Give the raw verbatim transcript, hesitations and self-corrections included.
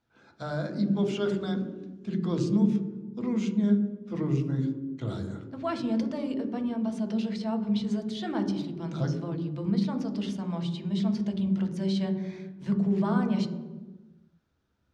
i powszechne, tylko znów różnie w różnych krajach. No właśnie, ja tutaj, panie ambasadorze, chciałabym się zatrzymać, jeśli pan tak? pozwoli, bo myśląc o tożsamości, myśląc o takim procesie wykuwania się